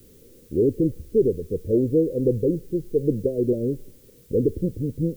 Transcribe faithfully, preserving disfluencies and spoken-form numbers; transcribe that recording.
will consider the proposal on the basis of the guidelines when the P P P